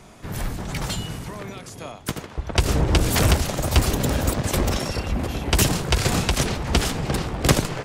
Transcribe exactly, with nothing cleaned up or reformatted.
Throwing Arc Star.